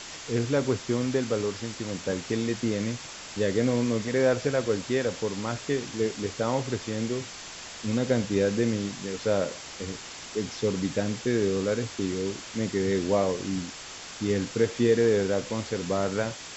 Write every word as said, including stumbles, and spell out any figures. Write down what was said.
Es la cuestión del valor sentimental que él le tiene, ya que no, no quiere dársela a cualquiera, por más que le, le estaban ofreciendo una cantidad de, mi, de o sea, exorbitante de dólares que yo me quedé wow, y, y él prefiere de verdad conservarla